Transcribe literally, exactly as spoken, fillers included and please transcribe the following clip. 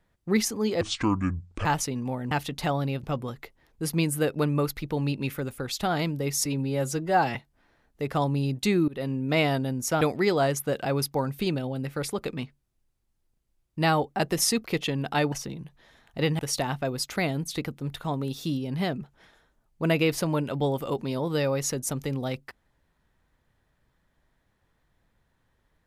Recently, I've started passing more and have to tell any of the public. This means that when most people meet me for the first time, they see me as a guy. They call me dude and man and son. They don't realize that I was born female when they first look at me. Now, at the soup kitchen, I was seen. I didn't have the staff I was trans to get them to call me he and him. When I gave someone a bowl of oatmeal, they always said something like,